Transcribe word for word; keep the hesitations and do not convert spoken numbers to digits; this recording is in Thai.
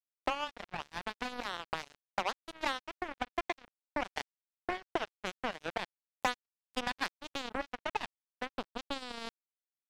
ก็หลังๆก็ให้ยาไปแต่ว่ากินยาก็คือมันก็เป็นส่วนแบบไม่เสพเฉยๆแบบการกินอาหารที่ดีด้วยมันก็แบบเป็นสิ่งที่ดี